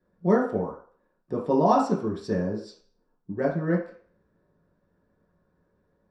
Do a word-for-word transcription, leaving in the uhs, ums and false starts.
Wherefore, the philosopher says, rhetoric